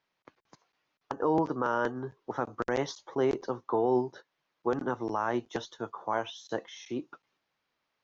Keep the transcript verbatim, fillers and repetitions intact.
An old man with a breastplate of gold wouldn't have lied just to acquire six sheep.